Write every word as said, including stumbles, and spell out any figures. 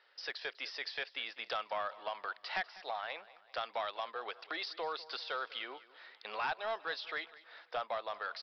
six fifty, six fifty is the Dunbar Lumber text line. Dunbar Lumber with three stores to serve you in Ladner on Bridge Street. Dunbar Lumber